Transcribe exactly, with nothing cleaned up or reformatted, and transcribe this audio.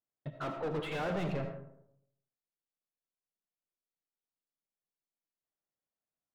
आपको कुछ याद है क्या?